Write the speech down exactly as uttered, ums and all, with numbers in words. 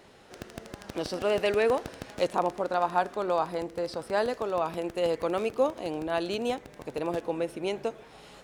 Nosotros, desde luego, estamos por trabajar con los agentes sociales, con los agentes económicos, en una línea, porque tenemos el convencimiento